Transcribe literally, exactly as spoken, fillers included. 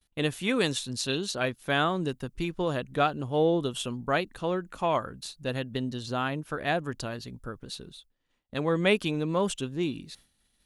In a few instances, I found that the people had gotten hold of some bright-colored cards that had been designed for advertising purposes, and were making the most of these.